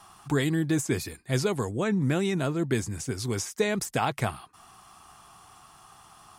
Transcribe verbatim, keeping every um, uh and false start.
Brainerd Decision has over one million other businesses with Stamps dot com.